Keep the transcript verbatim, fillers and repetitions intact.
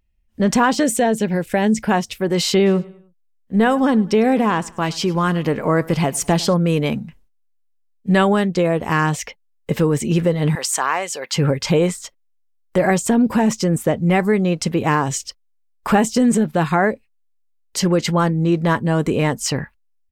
Natasha says of her friend's quest for the shoe, no one dared ask why she wanted it or if it had special meaning. No one dared ask if it was even in her size or to her taste. There are some questions that never need to be asked, questions of the heart to which one need not know the answer.